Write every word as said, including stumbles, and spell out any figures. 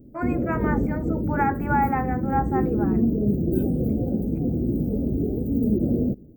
Una inflamación supurativa de la glándula salival.